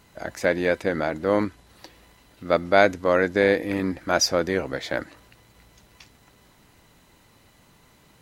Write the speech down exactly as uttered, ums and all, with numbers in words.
اکثریت مردم و بعد وارد این مصادیق بشم.